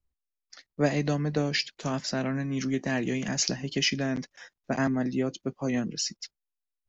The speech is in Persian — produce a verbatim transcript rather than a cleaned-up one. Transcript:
و ادامه داشت تا افسران نیروی دریایی اسلحه کشیدند و عملیات به پایان رسید.